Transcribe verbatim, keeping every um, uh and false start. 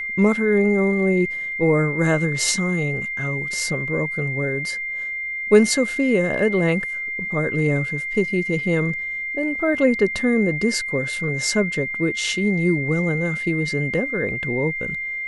muttering only, or rather sighing out some broken words, when Sophia at length, partly out of pity to him, and partly to turn the discourse from the subject which she knew well enough he was endeavouring to open,